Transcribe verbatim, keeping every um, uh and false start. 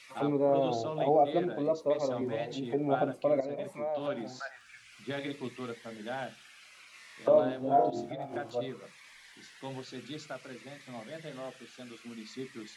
الفيلم ده produção هو افلامه leiteira, كلها بصراحه رهيبه، يعني especialmente فيلم الواحد para يتفرج aqueles عليه اصلا. agricultores de agricultura familiar, ela é muito significativa. Isso, como você disse, está presente em noventa e nove por cento dos municípios